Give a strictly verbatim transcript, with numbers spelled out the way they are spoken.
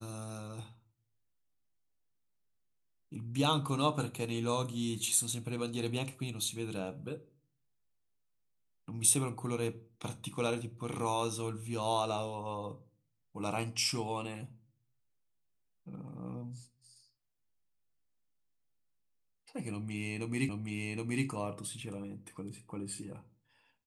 Eh, il bianco no, perché nei loghi ci sono sempre le bandiere bianche, quindi non si vedrebbe. Non mi sembra un colore particolare tipo il rosa o il viola o, o l'arancione. Eh, sai che non mi, non mi ri- non mi- non mi ricordo sinceramente quale, quale sia.